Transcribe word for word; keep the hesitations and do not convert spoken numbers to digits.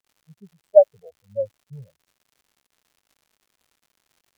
which is acceptable for most humans.